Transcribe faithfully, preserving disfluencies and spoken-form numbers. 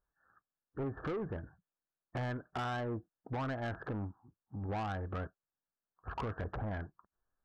is frozen. And I want to ask him why, but of course I can't.